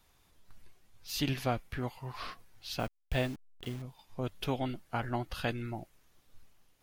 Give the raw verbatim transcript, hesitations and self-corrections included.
Silva purge sa peine et retourne à l'entraînement.